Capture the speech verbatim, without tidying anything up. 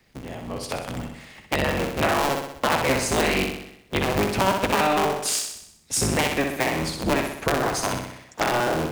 Yeah, most definitely. And now, obviously, you know, we talked about some negative things with pro wrestling. Um,